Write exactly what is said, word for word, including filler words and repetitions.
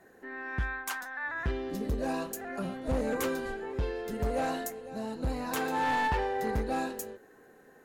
Did it,